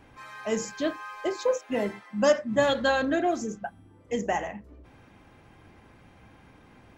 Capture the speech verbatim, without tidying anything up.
It's just it's just good, but the the noodles is is better.